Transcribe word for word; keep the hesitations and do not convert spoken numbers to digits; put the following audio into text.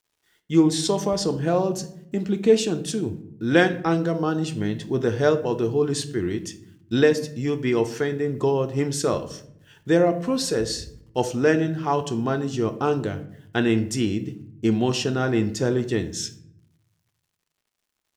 You'll suffer some health implication too. Learn anger management with the help of the Holy Spirit, lest you be offending God Himself. There are processes of learning how to manage your anger and indeed emotional intelligence.